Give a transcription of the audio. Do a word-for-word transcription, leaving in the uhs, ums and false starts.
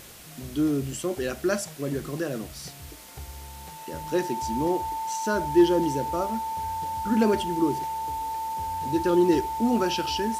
de, du centre et la place qu'on va lui accorder à l'avance. Et après, effectivement, ça déjà mis à part, plus de la moitié du boulot est fait. Déterminer où on va chercher,